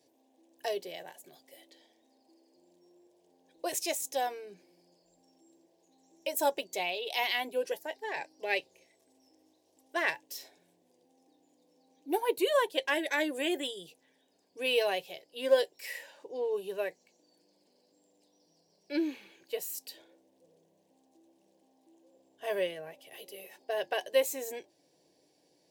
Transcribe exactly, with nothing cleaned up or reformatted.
Oh dear, that's not good. Well, it's just, um, it's our big day, and, and you're dressed like that. Like, that. No, I do like it. I, I really, really like it. You look, oh, you look, mm, just, I really like it, I do. But, but this isn't,